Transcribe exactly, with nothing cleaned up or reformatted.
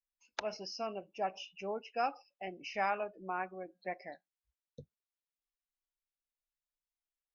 was the son of Judge George Gough and Charlotte Margaret Becker.